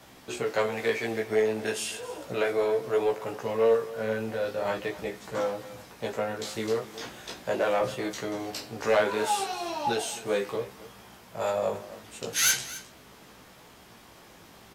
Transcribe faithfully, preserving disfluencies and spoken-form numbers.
For communication between this LEGO remote controller and uh, the high-technic uh, infrared receiver, and allows you to drive this this vehicle. Uh, so